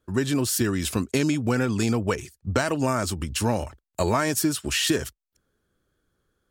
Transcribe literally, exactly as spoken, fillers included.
Original series from Emmy winner Lena Waithe. Battle lines will be drawn. Alliances will shift.